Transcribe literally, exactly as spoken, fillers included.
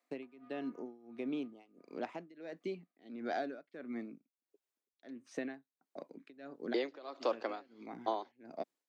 ثري جدًا وجميل يعني، ولحد دلوقتي يعني بقى له أكتر من ألف سنة أو كده، ولحد يمكن دلوقتي أكتر كمان. شغال ومع آه. أهله آه.